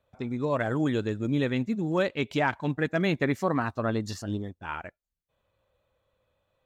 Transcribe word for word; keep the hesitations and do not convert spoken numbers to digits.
in vigore a luglio del duemilaventidue e che ha completamente riformato la legge fallimentare.